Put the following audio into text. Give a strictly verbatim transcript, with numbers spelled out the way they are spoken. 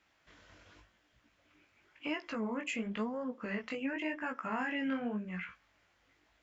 Это очень долго, это Юрий Гагарин умер.